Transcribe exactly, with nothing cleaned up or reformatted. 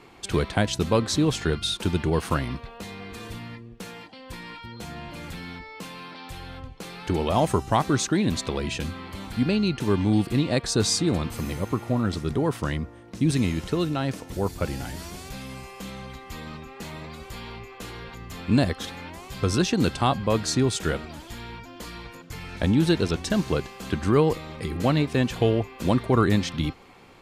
to attach the bug seal strips to the door frame. To allow for proper screen installation, you may need to remove any excess sealant from the upper corners of the door frame using a utility knife or putty knife. Next, position the top bug seal strip and use it as a template to drill a one eighth inch hole one quarter inch deep